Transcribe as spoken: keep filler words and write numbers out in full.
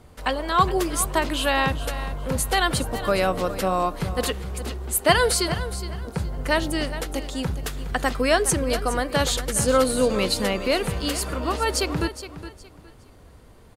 Ale na ogół jest tak, że staram się pokojowo to... Znaczy, staram się każdy taki atakujący mnie komentarz zrozumieć najpierw i spróbować jakby